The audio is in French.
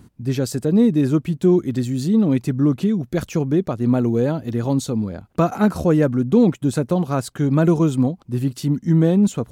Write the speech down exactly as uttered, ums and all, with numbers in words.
Déjà cette année, des hôpitaux et des usines ont été bloqués ou perturbés par des malwares et des ransomware. Pas incroyable donc de s'attendre à ce que malheureusement des victimes humaines soient